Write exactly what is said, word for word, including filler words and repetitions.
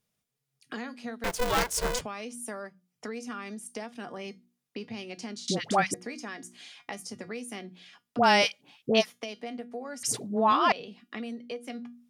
I don't care if it's once or twice or three times, definitely be paying attention to it twice, three times as to the reason. But if they've been divorced, why? I mean, it's important.